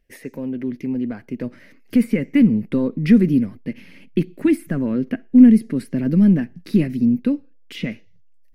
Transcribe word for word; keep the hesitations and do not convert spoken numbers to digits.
secondo l'ultimo dibattito, che si è tenuto giovedì notte. E questa volta una risposta alla domanda chi ha vinto c'è.